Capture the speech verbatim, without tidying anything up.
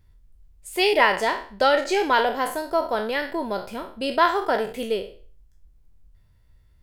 ସେ ରାଜା ଦର୍ଯ୍ୟ ମାଲଭାସଙ୍କ କନ୍ୟାଙ୍କୁ ମଧ୍ୟ ବିବାହ କରିଥିଲେ ।